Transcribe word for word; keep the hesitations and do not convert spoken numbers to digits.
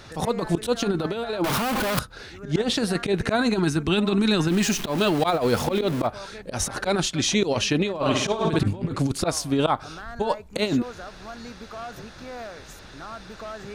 לפחות בקבוצות שנדבר עליהם אחר כך, יש איזה קד קנינגהאם, איזה ברנדון מילר, זה מישהו שאתה אומר, וואלה, הוא יכול להיות השחקן השלישי או השני או הראשון בקבוצה סבירה. פה אין.